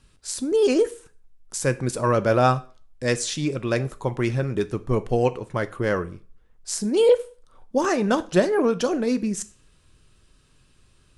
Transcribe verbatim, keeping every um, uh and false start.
"Sniff?" said Miss Arabella, as she at length comprehended the purport of my query. "Sniff? Why, not General John Naby's